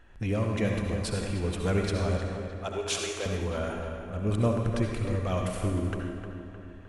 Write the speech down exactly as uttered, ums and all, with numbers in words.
The young gentleman said he was very tired and would sleep anywhere, and was not particular about food.